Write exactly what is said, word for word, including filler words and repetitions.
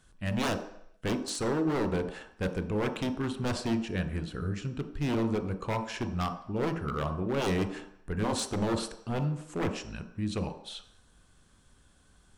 And yet, fate so willed it that the doorkeeper's message and his urgent appeal that Lecoq should not loiter on the way produced the most unfortunate results.